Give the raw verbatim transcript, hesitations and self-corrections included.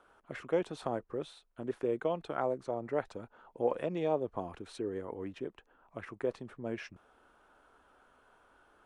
I shall go to Cyprus, and if they are gone to Alexandretta or any other part of Syria or Egypt, I shall get information.